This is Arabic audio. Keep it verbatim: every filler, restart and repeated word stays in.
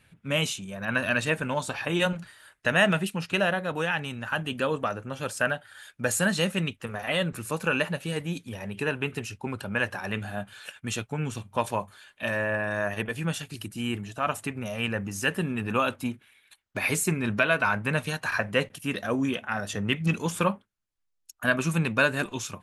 ماشي، يعني انا انا شايف ان هو صحيا تمام، مفيش مشكله يا رجبه، يعني ان حد يتجوز بعد اتناشر سنه. بس انا شايف ان اجتماعيا في الفتره اللي احنا فيها دي، يعني كده البنت مش هتكون مكمله تعليمها، مش هتكون مثقفه. آه هيبقى في مشاكل كتير، مش هتعرف تبني عيله، بالذات ان دلوقتي بحس ان البلد عندنا فيها تحديات كتير قوي علشان نبني الاسره. انا بشوف ان البلد هي الاسره.